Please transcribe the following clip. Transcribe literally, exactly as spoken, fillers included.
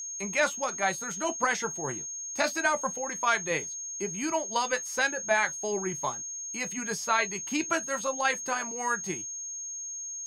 And guess what, guys? There's no pressure for you. Test it out for forty-five days. If you don't love it, send it back, full refund. If you decide to keep it, there's a lifetime warranty.